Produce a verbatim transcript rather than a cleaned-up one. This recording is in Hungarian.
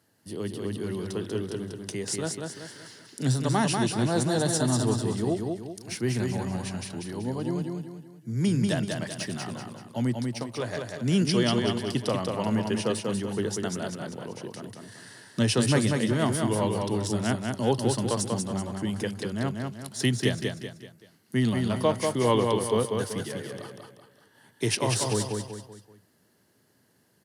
hogy, hogy örült, hogy örült, hogy kész lesz. Viszont a második lemeznél egyszerűen az volt, hogy jó, és végre normálisan stúdióban vagyunk, mindent megcsinálunk, amit, amit csak lehet. Nincs olyan, hogy kitalálunk valamit, és azt mondjuk, hogy ezt nem lehet megvalósítani. Na és az és megint egy olyan fülhallgatós zene, ott viszont azt mondanám a Queen kettőnél, szintén villany lekapcs, fülhallgató föl, de figyelj oda. És az, hogy